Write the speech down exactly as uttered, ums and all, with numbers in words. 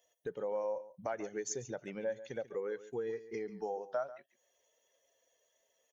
Lo he probado varias veces. La primera vez que la probé fue en Bogotá.